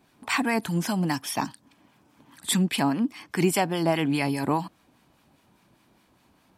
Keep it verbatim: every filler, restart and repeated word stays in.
팔 회 동서문학상, 중편 그리자벨라를 위하여로